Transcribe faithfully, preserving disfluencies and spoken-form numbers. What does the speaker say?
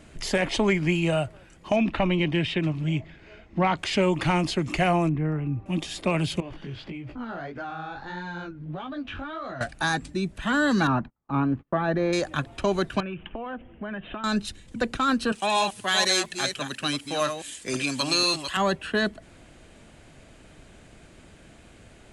It's actually the uh, homecoming edition of the rock show concert calendar. And why don't you start us off there, Steve? All right. Uh, and Robin Trower at the Paramount on Friday, October twenty-fourth. Renaissance at the Concert Hall, Friday, October twenty-fourth. Adrian Belew, Power Trip.